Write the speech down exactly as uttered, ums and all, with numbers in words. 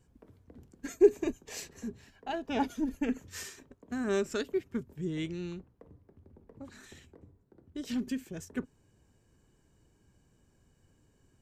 Alter. Äh, soll ich mich bewegen? Ich hab die festgebunden.